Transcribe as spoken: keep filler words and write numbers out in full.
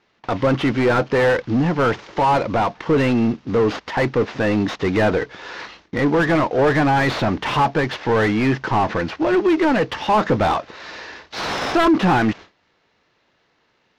a bunch of you out there never thought about putting those type of things together. Okay, we're going to organize some topics for a youth conference. What are we going to talk about? Sometimes